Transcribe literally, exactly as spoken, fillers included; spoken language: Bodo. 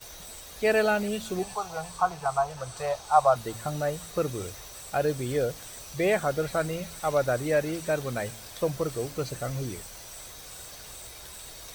केरेलानि सुबुंफोरजों फालिजानाय मोनसे आबाद दैखांनाय फोरबो आरो बेयो बे हादोरसानि आबादारियारि गारबोनाय समफोरखौ गोसोखांहोयो।